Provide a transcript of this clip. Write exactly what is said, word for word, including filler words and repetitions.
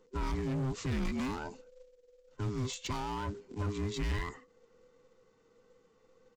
Are you feeling well? Whose child was this here?